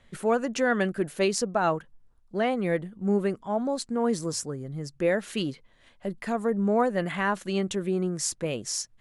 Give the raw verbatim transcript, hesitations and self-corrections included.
Before the German could face about, Lanyard, moving almost noiselessly in his bare feet, had covered more than half the intervening space.